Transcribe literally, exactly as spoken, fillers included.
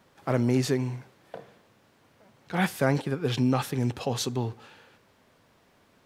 are amazing. God, I thank you that there's nothing impossible